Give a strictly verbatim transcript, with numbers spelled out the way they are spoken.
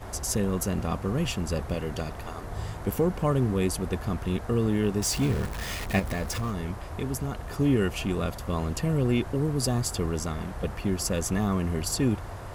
sales and operations at Better dot com before parting ways with the company earlier this year. At that time, it was not clear if she left voluntarily or was asked to resign, but Pierce says now in her suit,